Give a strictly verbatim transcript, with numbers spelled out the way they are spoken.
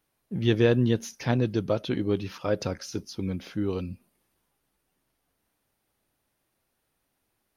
Wir werden jetzt keine Debatte über die Freitagssitzungen führen.